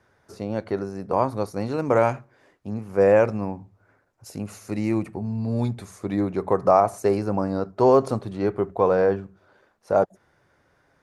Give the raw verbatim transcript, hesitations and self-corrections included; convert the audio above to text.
Assim, aqueles idosos, não gosto nem de lembrar. Inverno, assim, frio, tipo, muito frio, de acordar às seis da manhã, todo santo dia para ir pro colégio, sabe?